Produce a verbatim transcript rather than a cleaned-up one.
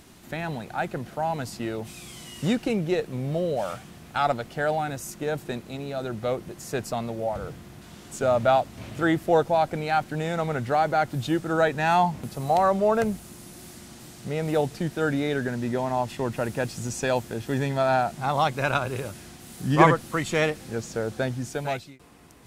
Family, I can promise you, you can get more out of a Carolina skiff than any other boat that sits on the water. It's uh, about three, four o'clock in the afternoon. I'm gonna drive back to Jupiter right now. And tomorrow morning, me and the old two thirty-eight are gonna be going offshore to try to catch us a sailfish. What do you think about that? I like that idea. You Robert, gonna... appreciate it. Yes, sir. Thank you so much.